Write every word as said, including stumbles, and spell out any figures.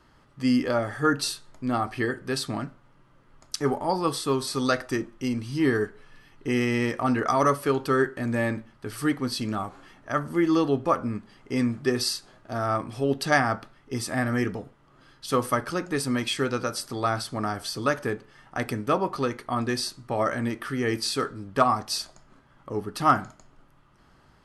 the uh, Hertz knob here, this one. It will also select it in here uh, under auto filter and then the frequency knob. Every little button in this um, whole tab is animatable. So if I click this and make sure that that's the last one I've selected, I can double click on this bar and it creates certain dots over time.